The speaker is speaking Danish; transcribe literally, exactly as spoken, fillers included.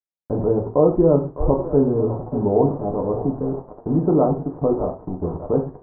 Andreas Odbjergs popballade I morgen er der også en dag, lige så langtidsholdt som den frisk.